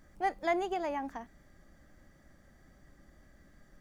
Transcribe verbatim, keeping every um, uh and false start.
แล้วนี่กินอะไรยังคะ